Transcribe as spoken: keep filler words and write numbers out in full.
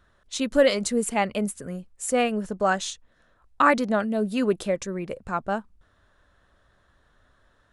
She put it into his hand instantly, saying with a blush, "I did not know you would care to read it, Papa."